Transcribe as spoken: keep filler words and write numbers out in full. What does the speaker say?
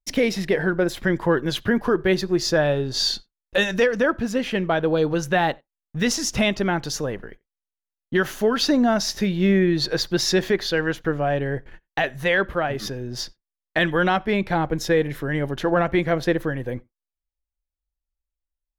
these cases get heard by the Supreme Court, and the Supreme Court basically says, uh, their their position, by the way, was that this is tantamount to slavery. You're forcing us to use a specific service provider at their prices, and we're not being compensated for any overcharge. We're not being compensated for anything.